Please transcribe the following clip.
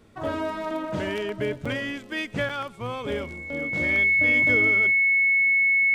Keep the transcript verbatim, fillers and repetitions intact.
Baby, please be careful if you can't be good.